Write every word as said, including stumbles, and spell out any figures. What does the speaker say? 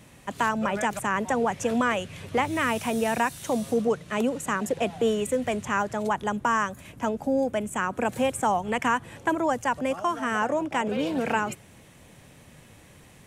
ตามหมายจับศาลจังหวัดเชียงใหม่และนายธัญรักษ์ชมพูบุตรอายุสามสิบเอ็ดปีซึ่งเป็นชาวจังหวัดลำปางทั้งคู่เป็นสาวประเภทสองนะคะตำรวจจับในข้อหาร่วมกันวิ่งราว